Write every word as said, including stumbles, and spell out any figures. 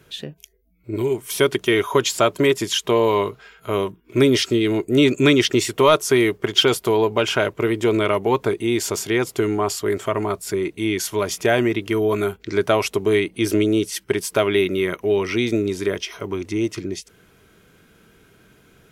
Ну, все-таки хочется отметить, что э, нынешней, не, нынешней ситуации предшествовала большая проведенная работа и со средствами массовой информации, и с властями региона для того, чтобы изменить представление о жизни незрячих, об их деятельности.